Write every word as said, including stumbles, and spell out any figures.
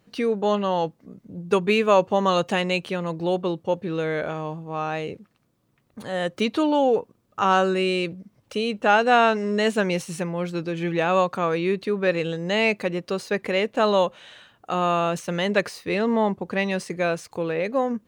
YouTube ono dobivao pomalo taj neki ono global popular ovaj, e, titulu, ali ti tada, ne znam jesi se možda doživljavao kao YouTuber ili ne, kad je to sve kretalo uh, sa Mendax filmom, pokrenio si ga s kolegom.